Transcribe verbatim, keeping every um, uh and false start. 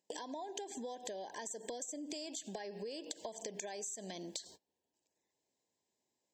The amount of water as a percentage by weight of the dry cement.